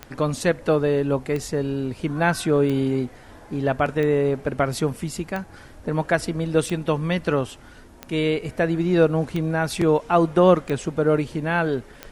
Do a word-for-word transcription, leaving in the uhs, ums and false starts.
El concepto de lo que es el gimnasio y, y la parte de preparación física. Tenemos casi mil doscientos metros que está dividido en un gimnasio outdoor que es súper original,